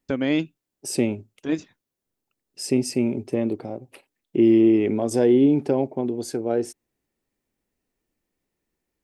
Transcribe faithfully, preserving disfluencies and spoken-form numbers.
também, Sim, entende? sim, sim, entendo, cara. E, mas aí, então, quando você vai